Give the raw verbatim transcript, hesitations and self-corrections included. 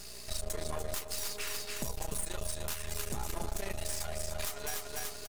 Three more, four more zips, five more minutes.